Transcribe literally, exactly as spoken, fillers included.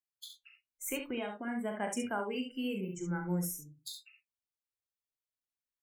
Siku ya kwanza katika wiki ni Jumamosi.